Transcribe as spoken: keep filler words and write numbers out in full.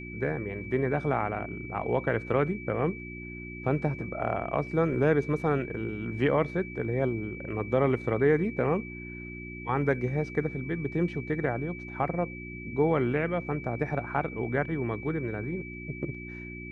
قدام، يعني الدنيا داخله على الواقع الافتراضي، تمام. فانت هتبقى اصلا لابس مثلا الفي ار ست اللي هي النضاره الافتراضيه دي، تمام. وعندك جهاز كده في البيت بتمشي وبتجري عليه وبتتحرك جوه اللعبه، فانت هتحرق حرق وجري ومجهود ابن الذين